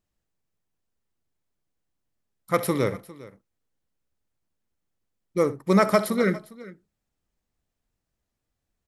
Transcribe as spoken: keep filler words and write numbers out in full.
Katılıyorum. Yok, buna katılıyorum.